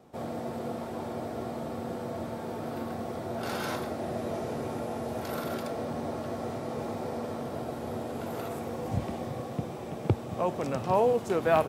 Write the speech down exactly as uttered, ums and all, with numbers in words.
Open the hole to about